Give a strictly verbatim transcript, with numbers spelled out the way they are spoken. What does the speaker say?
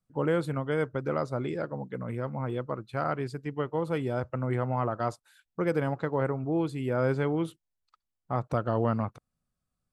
colegio, sino que después de la salida, como que nos íbamos ahí a parchar y ese tipo de cosas, y ya después nos íbamos a la casa, porque teníamos que coger un bus y ya de ese bus hasta acá, bueno, hasta